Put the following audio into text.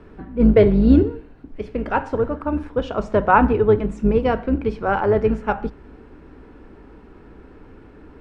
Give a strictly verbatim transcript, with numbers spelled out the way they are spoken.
In Berlin. Ich bin gerade zurückgekommen, frisch aus der Bahn, die übrigens mega pünktlich war. Allerdings habe ich